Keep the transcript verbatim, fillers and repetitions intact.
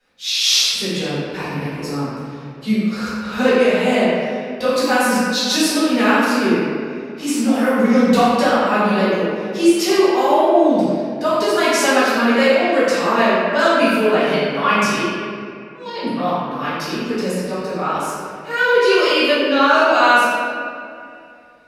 Shh, said Joe, patting Michael's arm. You hurt your head. Doctor Bass is just looking after you. He's not a real doctor, argued April. He's too old. Doctors make so much money, they all retire well before they hit ninety. I'm not ninety, protested Doctor Bass. How would you even know, Bass?